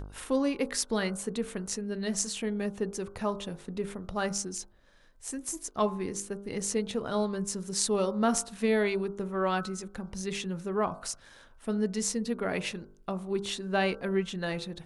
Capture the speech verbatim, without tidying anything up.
fully explains the difference in the necessary methods of culture for different places, since it's obvious that the essential elements of the soil must vary with the varieties of composition of the rocks, from the disintegration of which they originated.